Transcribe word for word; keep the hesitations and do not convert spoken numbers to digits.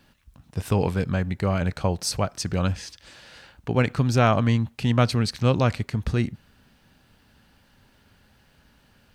The thought of it made me go out in a cold sweat, to be honest. But when it comes out, I mean, can you imagine what it's going to look like? A complete